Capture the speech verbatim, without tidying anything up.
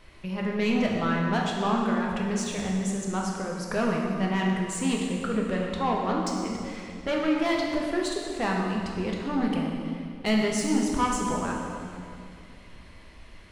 They had remained at Lyme much longer after Mister and Missus Musgrove's going than Anne conceived they could have been at all wanted. They were yet the first of the family to be at home again, and as soon as possible